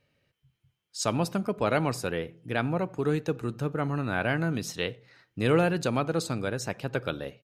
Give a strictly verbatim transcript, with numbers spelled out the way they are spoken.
ସମସ୍ତଙ୍କ ପରାମର୍ଶରେ ଗ୍ରାମର ପୁରୋହିତ ବୃଦ୍ଧ ବ୍ରାହ୍ମଣ ନାରାୟଣ ମିଶ୍ରେ ନିରୋଳାରେ ଜମାଦାର ସଙ୍ଗରେ ସାକ୍ଷାତ କଲେ ।